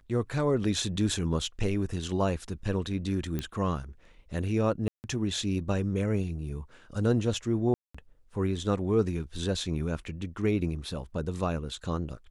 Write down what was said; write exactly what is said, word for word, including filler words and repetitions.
Your cowardly seducer must pay with his life the penalty due to his crime, and he ought never to receive by marrying you an unjust reward, for he is not worthy of possessing you after degrading himself by the vilest conduct.